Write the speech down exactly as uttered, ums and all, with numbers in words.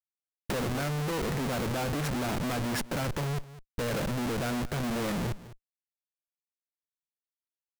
Fernando rigardadis la magistraton per miriganta mieno.